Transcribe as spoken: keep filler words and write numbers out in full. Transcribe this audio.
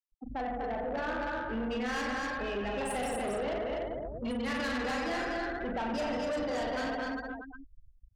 Esta legislatura iluminar eh, la plaza de San José, iluminar la muralla y también el puente de Atlanta